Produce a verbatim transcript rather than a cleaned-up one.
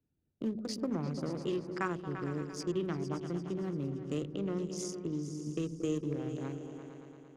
In questo modo il catode si rinnova continuamente e non si deteriora.